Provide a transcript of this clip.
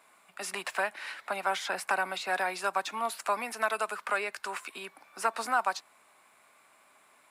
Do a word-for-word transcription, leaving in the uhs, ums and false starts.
z Litwy, ponieważ staramy się realizować mnóstwo międzynarodowych projektów i zapoznawać